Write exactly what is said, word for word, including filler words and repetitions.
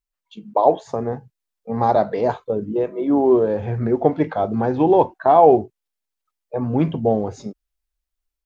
de balsa, né? Em mar aberto ali é meio, é meio complicado, mas o local é muito bom, assim.